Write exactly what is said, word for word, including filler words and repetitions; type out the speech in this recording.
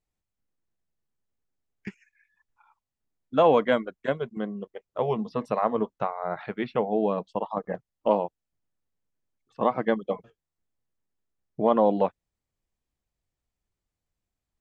لا هو جامد جامد من من اول مسلسل عمله بتاع حبيشه، وهو بصراحه جامد. اه بصراحه جامد قوي. وانا والله.